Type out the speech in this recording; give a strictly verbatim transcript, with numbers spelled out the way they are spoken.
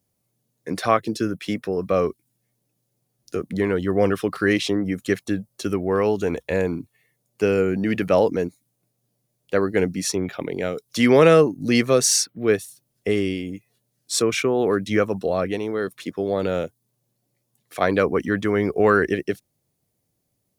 and talking to the people about the, you know, your wonderful creation you've gifted to the world, and, and the new development that we're going to be seeing coming out. Do you want to leave us with a social, or do you have a blog anywhere if people want to find out what you're doing, or if, if